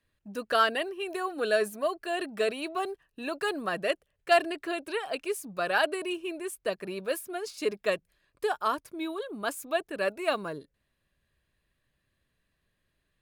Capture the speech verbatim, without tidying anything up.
دکانن ہٕنٛدیو ملٲزمو کٔر غریبن لوٗکن مدد کرنہٕ خٲطرٕ أکس برادری ہٕنٛدس تقریبس منٛز شرکت تہٕ اتھ میول مثبت ردعمل۔